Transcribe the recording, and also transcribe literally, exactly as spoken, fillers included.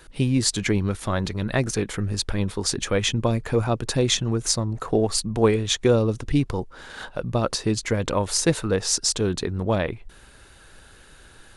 He used to dream of finding an exit from his painful situation by cohabitation with some coarse, boyish girl of the people, but his dread of syphilis stood in the way.